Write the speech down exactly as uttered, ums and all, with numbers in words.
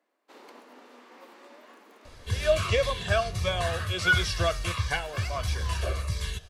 Give him hell, Bell is a destructive power puncher.